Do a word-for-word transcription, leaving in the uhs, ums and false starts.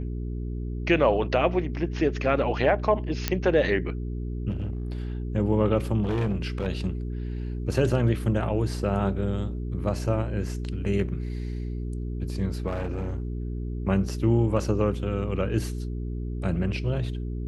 Genau, und da, wo die Blitze jetzt gerade auch herkommen, ist hinter der Elbe. Mhm. Ja, wo wir gerade vom Reden sprechen. Was hältst du eigentlich von der Aussage, Wasser ist Leben? Beziehungsweise, meinst du, Wasser sollte oder ist ein Menschenrecht?